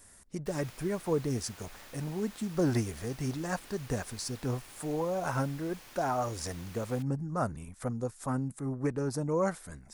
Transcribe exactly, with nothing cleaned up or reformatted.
He died three or four days ago, and would you believe it, he left a deficit of four hundred thousand government money from the Fund for Widows and Orphans.